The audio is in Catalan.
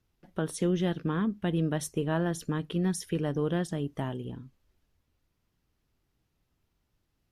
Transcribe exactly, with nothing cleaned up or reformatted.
pel seu germà per investigar les màquines filadores a Itàlia.